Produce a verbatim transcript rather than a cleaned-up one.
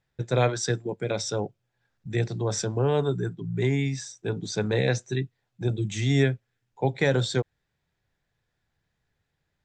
atravessando uma operação dentro de uma semana, dentro do mês, dentro do semestre, dentro do dia? Qual que era o seu